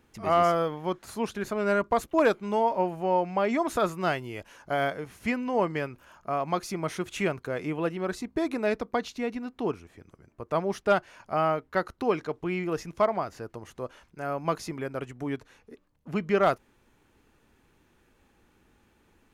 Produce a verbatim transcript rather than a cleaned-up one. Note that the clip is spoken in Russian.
А, вот слушатели со мной, наверное, поспорят, но в моем сознании э, феномен э, Максима Шевченко и Владимира Сипягина — это почти один и тот же феномен. Потому что э, как только появилась информация о том, что э, Максим Леонардович будет выбирать